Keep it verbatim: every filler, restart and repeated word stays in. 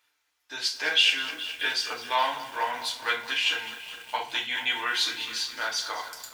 The statue is a long bronze rendition of the university's mascot.